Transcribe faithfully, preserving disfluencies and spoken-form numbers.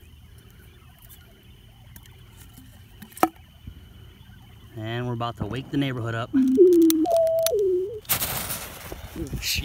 And we're about to wake the neighborhood up.